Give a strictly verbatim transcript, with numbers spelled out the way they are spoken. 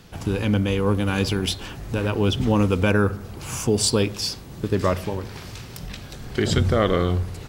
To the M M A organizers, that that was one of the better full slates that they brought forward. They sent out a